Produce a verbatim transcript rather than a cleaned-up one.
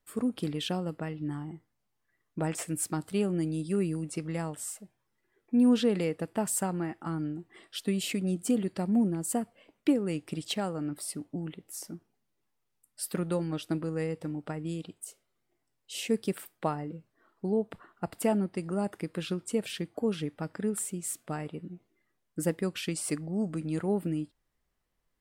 Фруки лежала больная. Бальсен смотрел на нее и удивлялся. Неужели это та самая Анна, что еще неделю тому назад пела и кричала на всю улицу? С трудом можно было этому поверить. Щеки впали, лоб, обтянутый гладкой пожелтевшей кожей, покрылся испариной. Запекшиеся губы неровные,